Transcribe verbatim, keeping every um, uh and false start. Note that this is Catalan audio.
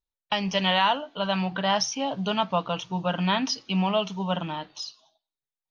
En general, la democràcia dóna poc als governants i molt als governats.